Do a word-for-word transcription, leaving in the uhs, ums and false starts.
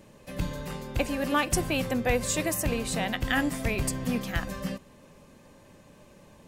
If you would like to feed them both sugar solution and fruit, you can.